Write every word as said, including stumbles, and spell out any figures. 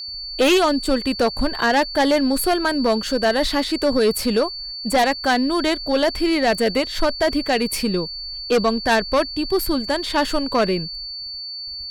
এই অঞ্চলটি তখন আরাক্কালের মুসলমান বংশ দ্বারা শাসিত হয়েছিল, যারা কান্নুরের কোলাথিরি রাজাদের স্বত্বাধিকারী ছিল এবং তারপর টিপু সুলতান শাসন করেন।